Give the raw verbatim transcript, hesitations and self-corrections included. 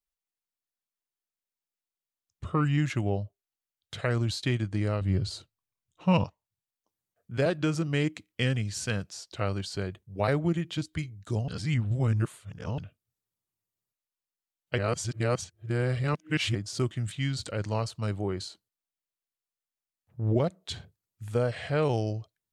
Per usual, Tyler stated the obvious. Huh. That doesn't make any sense, Tyler said. Why would it just be gone? Is he wonderful? I guess, yes, I was so confused I'd lost my voice. What the hell